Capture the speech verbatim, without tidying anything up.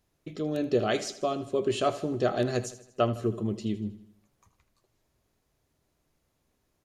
Entwicklungen der Reichsbahn vor Beschaffung der Einheitsdampflokomotiven.